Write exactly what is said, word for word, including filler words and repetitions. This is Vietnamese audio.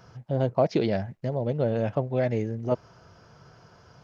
Hơi, hơi khó chịu nhỉ, nếu mà mấy người không quen thì do